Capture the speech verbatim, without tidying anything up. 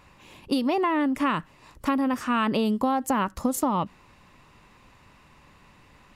อีกไม่นานค่ะทางธนาคารเองก็จะทดสอบ